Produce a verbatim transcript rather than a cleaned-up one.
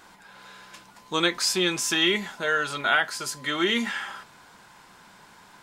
Linux C N C, there's an Axis G U I.